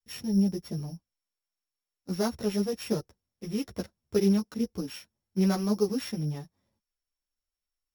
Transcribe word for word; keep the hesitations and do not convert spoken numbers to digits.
точно не дотяну. Завтра же зачет. Виктор — паренек-крепыш, не намного выше меня.